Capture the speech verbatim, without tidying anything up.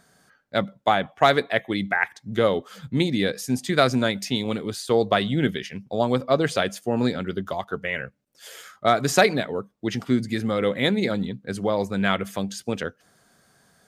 uh, by private equity-backed Go Media since two thousand nineteen, when it was sold by Univision, along with other sites formerly under the Gawker banner. Uh, the site network, which includes Gizmodo and The Onion, as well as the now-defunct Splinter,